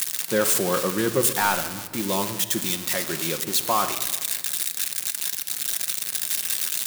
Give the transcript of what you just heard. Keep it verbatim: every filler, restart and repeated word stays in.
Therefore, a rib of Adam belonged to the integrity of his body.